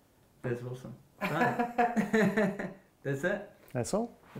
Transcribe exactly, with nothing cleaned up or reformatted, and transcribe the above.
Biz Wilson. Right. That's it. That's all.